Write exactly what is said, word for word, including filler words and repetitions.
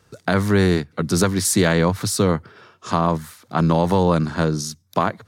every, or does every C I A officer have a novel in his back